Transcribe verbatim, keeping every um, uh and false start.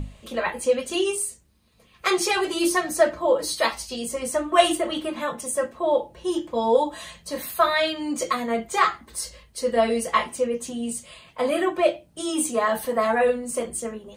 particular activities, and share with you some support strategies, so some ways that we can help to support people to find and adapt to those activities a little bit easier for their own sensory needs.